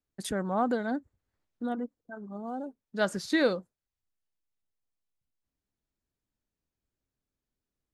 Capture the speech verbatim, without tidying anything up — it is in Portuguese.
Met Your Mother, né? Finalizei agora. Já assistiu?